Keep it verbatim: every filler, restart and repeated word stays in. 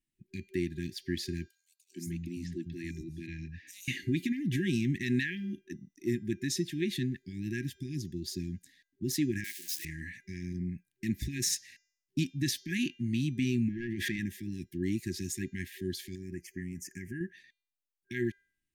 updated it, spruce it up, and make it easily playable. But uh, we can all dream, and now it, with this situation, all of that is plausible. So we'll see what happens there. Um, and plus, it, despite me being more of a fan of Fallout three, because that's like my first Fallout experience ever, I